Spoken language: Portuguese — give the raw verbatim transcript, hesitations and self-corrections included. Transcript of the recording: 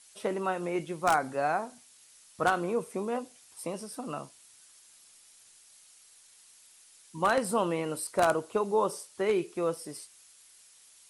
ele meio devagar. Pra mim, o filme é sensacional. Mais ou menos, cara, o que eu gostei, que eu assisti,